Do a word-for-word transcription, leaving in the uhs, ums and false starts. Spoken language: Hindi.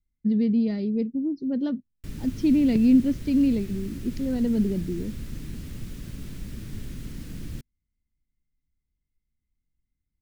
समझ में नहीं आई मेरे को कुछ मतलब अच्छी नहीं लगी, इंटरेस्टिंग नहीं लगी, इसलिए मैंने बंद कर दी है।